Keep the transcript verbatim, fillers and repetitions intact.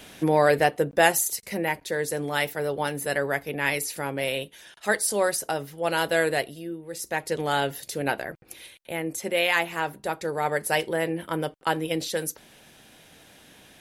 more that the best connectors in life are the ones that are recognized from a heart source of one other that you respect and love to another. And today I have Doctor Robert Zeitlin on the on the Insurance